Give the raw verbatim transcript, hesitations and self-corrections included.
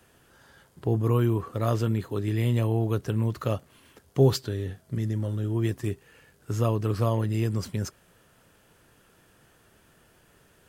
Po broju razrednih odjeljenja ovoga trenutka postoje minimalni uvjeti za održavanje jednosmjenskog